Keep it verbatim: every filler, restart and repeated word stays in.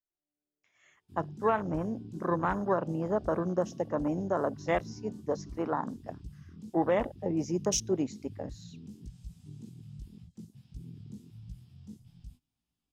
Actualment roman guarnida per un destacament de l'Exèrcit de Sri Lanka, obert a visites turístiques.